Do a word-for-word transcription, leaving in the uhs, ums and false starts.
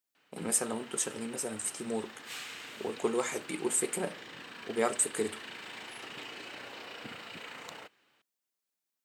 يعني مثلا لو انتوا شغالين مثلا في تيم وورك وكل واحد بيقول فكرة وبيعرض فكرته.